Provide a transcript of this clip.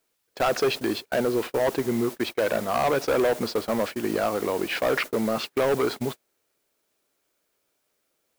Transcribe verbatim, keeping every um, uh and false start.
tatsächlich eine sofortige Möglichkeit einer Arbeitserlaubnis. Das haben wir viele Jahre, glaube ich, falsch gemacht. Ich glaube, es muss